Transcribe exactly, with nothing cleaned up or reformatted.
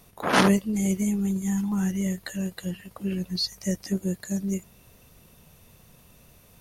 Guverineri Munyantwali yagaragaje ko Jenoside yateguwe kandi